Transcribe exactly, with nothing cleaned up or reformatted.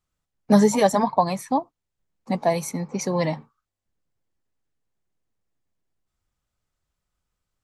No sé si lo hacemos con eso, me parece, no estoy segura.